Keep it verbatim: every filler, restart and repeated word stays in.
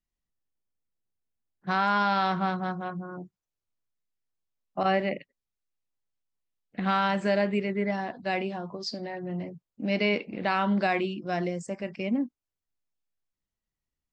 हाँ हाँ हाँ हाँ हाँ। और हाँ, जरा धीरे धीरे गाड़ी हाँको सुना है मैंने। मेरे राम गाड़ी वाले ऐसे करके है ना।